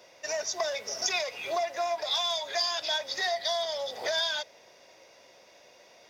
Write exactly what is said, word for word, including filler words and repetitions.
That's my dick. Let go of, oh, God, my dick. Oh, God.